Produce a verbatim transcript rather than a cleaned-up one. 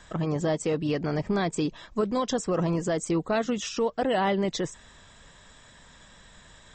Організації Об'єднаних Націй. Водночас в організації кажуть, що реальне число